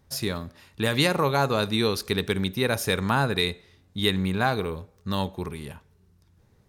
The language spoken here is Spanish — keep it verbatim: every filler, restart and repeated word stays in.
le había rogado a Dios que le permitiera ser madre y el milagro no ocurría.